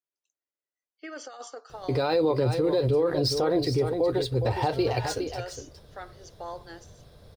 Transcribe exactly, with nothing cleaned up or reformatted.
He was also called the guy walking through that door and starting to give orders with a heavy accent. From his baldness.